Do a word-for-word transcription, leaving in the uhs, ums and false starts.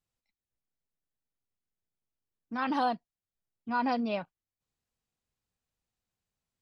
Ngon hơn, ngon hơn nhiều.